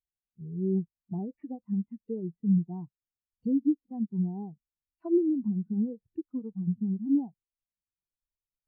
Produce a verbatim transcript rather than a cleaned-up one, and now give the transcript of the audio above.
오, 마이크가 장착되어 있습니다. 대기 시간 동안 현미님 방송을 스피커로 방송을 하면